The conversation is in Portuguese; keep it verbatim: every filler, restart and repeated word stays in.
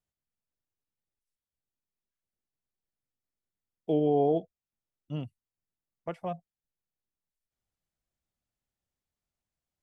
Ou. Hum, pode falar.